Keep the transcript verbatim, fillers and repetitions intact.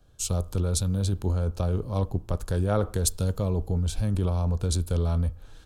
jos ajattelee sen esipuheen tai alkupätkän jälkeistä eka lukua, missä henkilöhahmot esitellään, niin